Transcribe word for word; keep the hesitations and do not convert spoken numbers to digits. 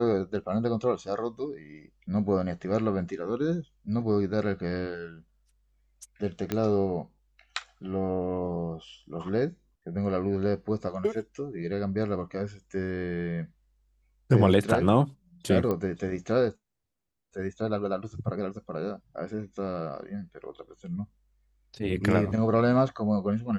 del panel de control se ha roto y no puedo ni activar los ventiladores, no puedo quitar el que el, del teclado los, los L E D, que tengo la luz L E D puesta con efecto y quería cambiarla porque a veces te... Te, te molesta, distrae, ¿no? Claro, sí. te, te distrae, te distrae las, las luces para acá, las luces para allá. A veces está bien, pero otras veces no. Sí, claro. Y tengo problemas como con eso con